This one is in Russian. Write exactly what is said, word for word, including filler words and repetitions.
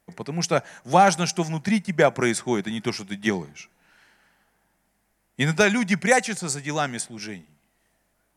Потому что важно, что внутри тебя происходит, а не то, что ты делаешь. Иногда люди прячутся за делами служений.